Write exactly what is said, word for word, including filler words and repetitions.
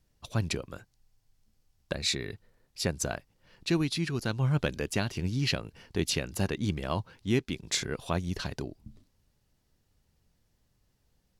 患者们。但是现在，这位居住在墨尔本的家庭医生对潜在的疫苗也秉持怀疑态度。